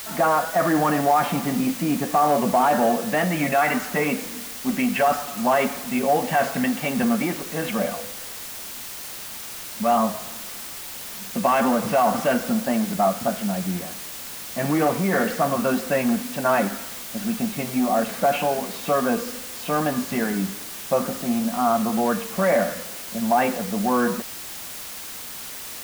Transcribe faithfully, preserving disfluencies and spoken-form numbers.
got everyone in Washington, D C to follow the Bible, then the United States would be just like the Old Testament kingdom of Israel. Well, the Bible itself says some things about such an idea. And we'll hear some of those things tonight as we continue our special service sermon series focusing on the Lord's Prayer in light of the words